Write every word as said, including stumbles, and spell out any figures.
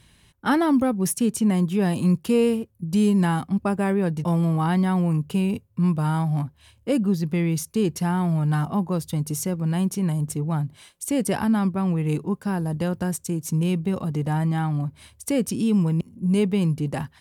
Anambra bụ steeti Nigeria nke dị na mpaghara ọdịda ọwụwa anyanwụ nke mba ahụ. E guzobere steeti ahụ na Ọgọst twenty-seven, nineteen ninety-one. Steeti Anambra nwere oke ala Delta steeti n'ebe ọdịda anyanwụ, steeti Imo n'ebe ndịda,